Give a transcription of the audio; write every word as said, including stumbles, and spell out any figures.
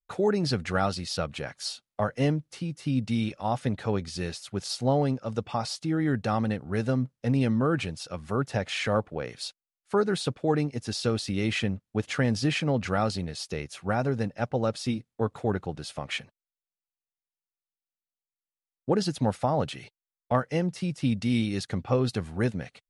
Chordings of drowsy subjects, or M T T D, often coexists with slowing of the posterior dominant rhythm and the emergence of vertex-sharp waves, further supporting its association with transitional drowsiness states rather than epilepsy or cortical dysfunction. What is its morphology? Our M T T D is composed of rhythmic,